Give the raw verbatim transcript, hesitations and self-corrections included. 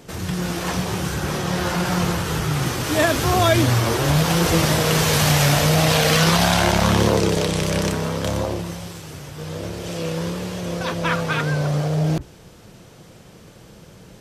Yeah, boy!